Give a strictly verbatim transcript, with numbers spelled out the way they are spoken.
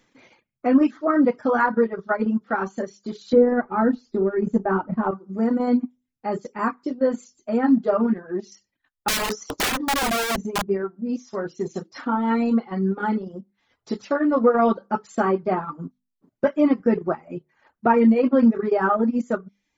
And we formed a collaborative writing process to share our stories about how women as activists and donors are steadily using their resources of time and money to turn the world upside down, but in a good way, by enabling the realities of